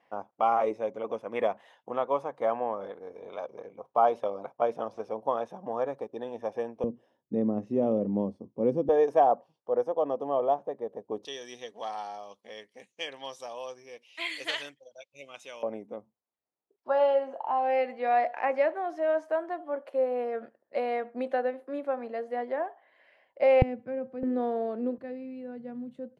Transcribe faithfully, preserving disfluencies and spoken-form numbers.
Las paisas y toda la cosa. Mira, una cosa que amo de, de- de la- de los paisas o de las paisas, no sé, son con esas mujeres que tienen ese acento demasiado hermoso. Por eso te, o sea, por eso cuando tú me hablaste que te escuché, yo dije, wow, qué, qué hermosa voz, dije, ese acento de verdad que es demasiado bonito. Pues, a ver, yo a allá no sé bastante porque, eh, mitad de mi familia es de allá, eh, pero pues no, nunca he vivido allá mucho